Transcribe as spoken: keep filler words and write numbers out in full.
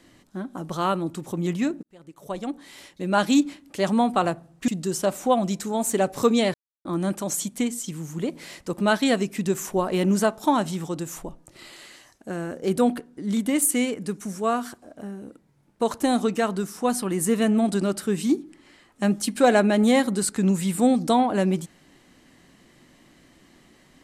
Hein, Abraham en tout premier lieu, le père des croyants. Mais Marie, clairement, par la plénitude de sa foi, on dit souvent c'est la première, en intensité, si vous voulez. Donc Marie a vécu de foi et elle nous apprend à vivre de foi. Euh, et donc l'idée, c'est de pouvoir euh, porter un regard de foi sur les événements de notre vie, un petit peu à la manière de ce que nous vivons dans la méditation.